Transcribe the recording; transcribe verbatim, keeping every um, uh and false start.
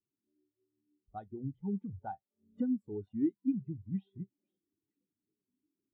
他勇挑重担，将所学应用于实际。